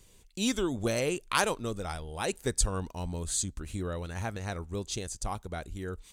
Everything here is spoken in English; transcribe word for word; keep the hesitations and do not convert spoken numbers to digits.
Either way, I don't know that I like the term almost superhero, and I haven't had a real chance to talk about it here